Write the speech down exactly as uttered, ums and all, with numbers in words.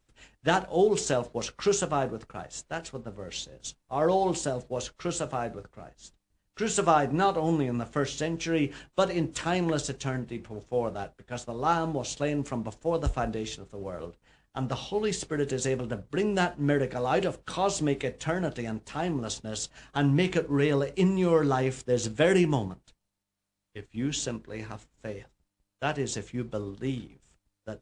That old self was crucified with Christ. That's what the verse says. Our old self was crucified with Christ. Crucified not only in the first century, but in timeless eternity before that, because the Lamb was slain from before the foundation of the world. And the Holy Spirit is able to bring that miracle out of cosmic eternity and timelessness and make it real in your life this very moment. If you simply have faith, that is, if you believe that